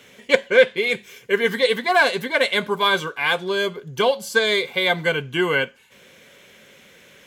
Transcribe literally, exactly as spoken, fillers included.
You know what I mean? If, if, you're, if you're gonna if you're gonna improvise or ad lib, don't say, "Hey, I'm gonna do it."